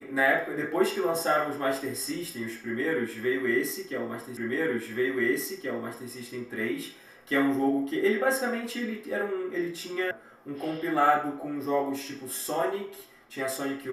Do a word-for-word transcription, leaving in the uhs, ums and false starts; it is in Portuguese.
Na época, depois que lançaram os Master System, os primeiros, veio esse, que é o Master primeiros, veio esse, que é o Master System três, que é um jogo que ele basicamente ele era um, ele tinha um compilado com jogos tipo Sonic, tinha Sonic